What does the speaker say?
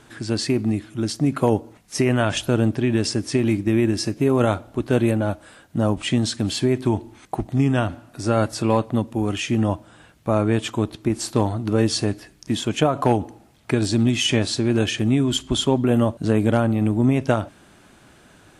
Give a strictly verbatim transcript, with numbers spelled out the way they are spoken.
zasebnih lastnikov, cena štiriintrideset celih devetdeset evra, potrjena na občinskem svetu, kupnina za celotno površino pa več kot petsto dvajset tisočakov, ker zemljišče seveda še ni usposobljeno za igranje nogometa.